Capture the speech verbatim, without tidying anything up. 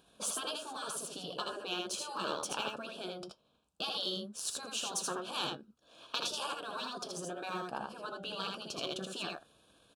The study philosophy of a man too well to apprehend any scruples from him, and he had no relatives in America who would be likely to interfere.